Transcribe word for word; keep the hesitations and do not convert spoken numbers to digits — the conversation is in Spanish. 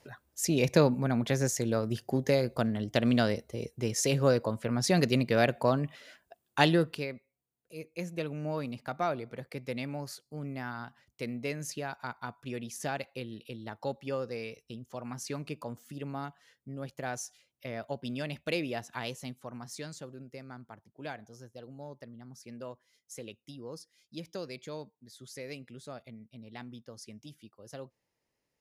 Sí, esto, bueno, muchas veces se lo discute con el término de de de sesgo de confirmación, que tiene que ver con algo que e es de algún modo inescapable, pero es que tenemos una tendencia a a priorizar el el acopio de de información que confirma nuestras, eh, opiniones previas a esa información sobre un tema en particular. Entonces, de algún modo terminamos siendo selectivos, y esto, de hecho, sucede incluso en en el ámbito científico. Es algo